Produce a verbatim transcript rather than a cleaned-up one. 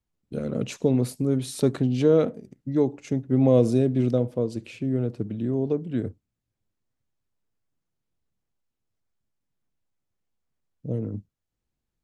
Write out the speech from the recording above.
Yani açık olmasında bir sakınca yok. Çünkü bir mağazaya birden fazla kişi yönetebiliyor olabiliyor. Aynen.